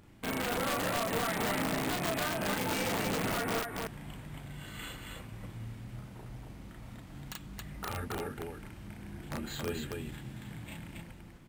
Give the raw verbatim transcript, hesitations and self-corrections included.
Cardboard on the Swiss wave.